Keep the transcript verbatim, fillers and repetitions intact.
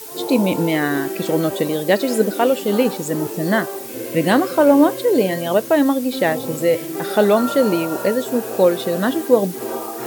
הרגשתי מהכישרונות שלי, הרגשתי שזה בכלל לא שלי, שזה מתנה. וגם החלומות שלי, אני הרבה פעמים מרגישה שזה, החלום שלי הוא איזשהו קול של משהו שהוא הרבה